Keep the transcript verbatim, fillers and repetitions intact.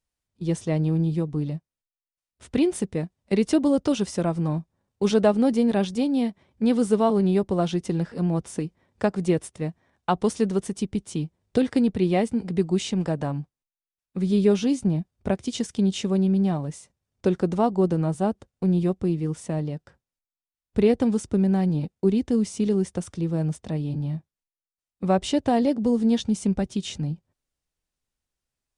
если они у нее были. В принципе, Рите было тоже все равно. Уже давно день рождения не вызывал у нее положительных эмоций, как в детстве, а после двадцати пяти только неприязнь к бегущим годам. В ее жизни практически ничего не менялось, только два года назад у нее появился Олег. При этом в воспоминании у Риты усилилось тоскливое настроение. Вообще-то Олег был внешне симпатичный,